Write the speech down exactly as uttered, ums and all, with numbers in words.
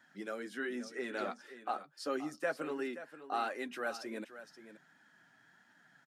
You know, he's really, he's, you know, uh, so he's definitely uh, interesting and.